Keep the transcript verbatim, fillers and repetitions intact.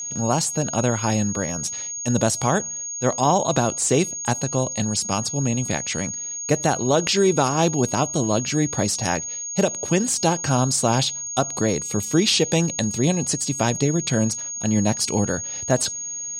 less than other high-end brands. And the best part? They're all about safe, ethical, and responsible manufacturing. Get that luxury vibe without the luxury price tag. Hit up quince.com slash upgrade for free shipping and three sixty-five day returns on your next order. That's